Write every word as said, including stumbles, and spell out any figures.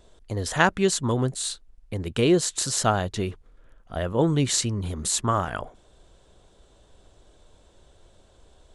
In his happiest moments, in the gayest society, I have only seen him smile.